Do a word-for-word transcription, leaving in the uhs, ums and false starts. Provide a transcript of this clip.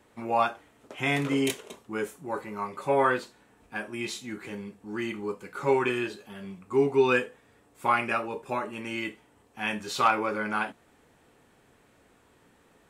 somewhat handy with working on cars. At least you can read what the code is and Google it, find out what part you need, and decide whether or not